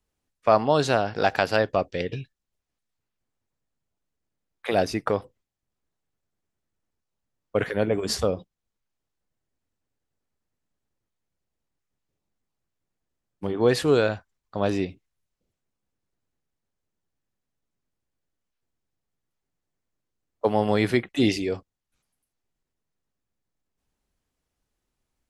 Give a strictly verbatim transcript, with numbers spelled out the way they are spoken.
Famosa, La Casa de Papel, clásico. ¿Por qué no le gustó? Muy huesuda, ¿cómo así? Como muy ficticio.